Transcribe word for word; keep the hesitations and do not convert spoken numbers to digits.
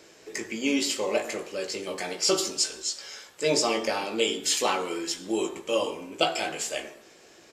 It could be used for electroplating organic substances, things like uh, leaves, flowers, wood, bone, that kind of thing.